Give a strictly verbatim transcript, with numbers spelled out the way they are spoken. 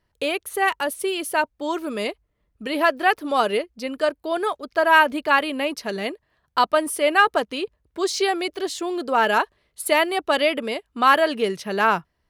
एक सए अस्सी ईसा पूर्व मे बृहद्रथ मौर्य जिनकर कोनो उत्तराधिकारी नहि छलनि, अपन सेनापति पुष्यमित्र शुंग द्वारा सैन्य परेडमे मारल गेल छलाह।